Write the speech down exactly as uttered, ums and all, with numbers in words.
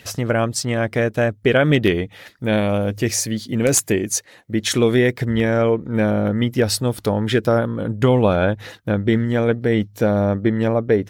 Vlastně v rámci nějaké té pyramidy těch svých investic by člověk měl mít jasno v tom, že tam dole by, měly být, by měla být